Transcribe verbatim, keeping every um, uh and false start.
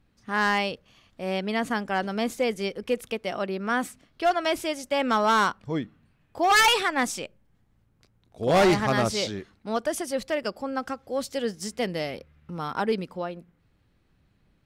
はい、えー、皆さんからのメッセージ受け付けております。今日のメッセージテーマは、はい、怖い話。怖い話。もう私たちふたりがこんな格好をしてる時点で、まあある意味怖い